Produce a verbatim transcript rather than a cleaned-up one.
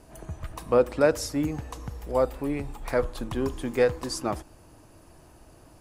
But let's see what we have to do to get this nothing.